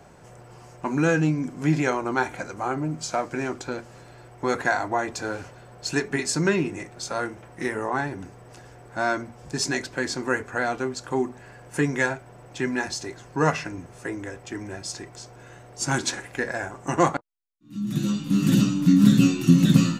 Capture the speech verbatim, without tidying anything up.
I'm learning video on a Mac at the moment, so I've been able to work out a way to slip bits of me in it, so here I am. Um, this next piece I'm very proud of. It's called Finger Gymnastics, Russian Finger Gymnastics, so check it out. Alright.